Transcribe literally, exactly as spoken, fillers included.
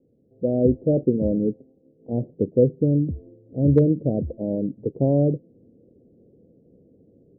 By tapping on it, ask the question and then tap on the card.